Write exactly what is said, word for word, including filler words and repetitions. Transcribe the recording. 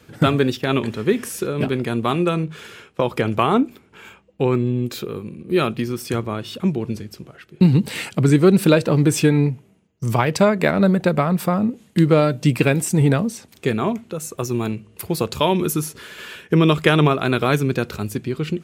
Dann bin ich gerne unterwegs, äh, ja. bin gern wandern, fahre auch gern Bahn. Und ähm, ja, dieses Jahr war ich am Bodensee zum Beispiel. Mhm. Aber Sie würden vielleicht auch ein bisschen weiter gerne mit der Bahn fahren, über die Grenzen hinaus? Genau, das, also mein großer Traum ist es, immer noch gerne mal eine Reise mit der transsibirischen